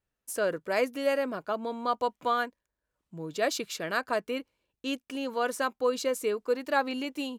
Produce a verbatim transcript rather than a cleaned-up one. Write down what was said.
Surprise दिलें रे म्हाका मम्मा पप्पान. म्हज्या शिक्षणाखातीर इतलीं वर्सां पयशे सेव्ह करीत राविल्लीं तीं.